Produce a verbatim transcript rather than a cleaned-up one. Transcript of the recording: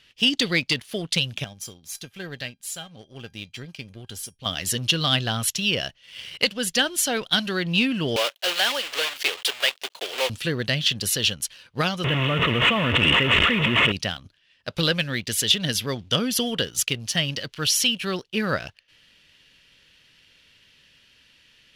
He directed fourteen councils to fluoridate some or all of their drinking water supplies in July last year. It was done so under a new law allowing Bloomfield to make the call on fluoridation decisions rather than local authorities as previously done. A preliminary decision has ruled those orders contained a procedural error.